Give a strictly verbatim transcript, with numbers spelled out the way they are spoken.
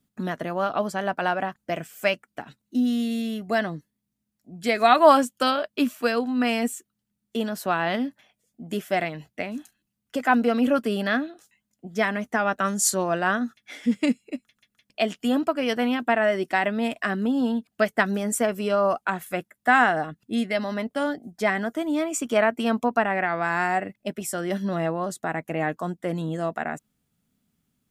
Me atrevo a usar la palabra perfecta. Y bueno, llegó agosto y fue un mes inusual, diferente, que cambió mi rutina. Ya no estaba tan sola. El tiempo que yo tenía para dedicarme a mí, pues también se vio afectada. Y de momento ya no tenía ni siquiera tiempo para grabar episodios nuevos, para crear contenido, para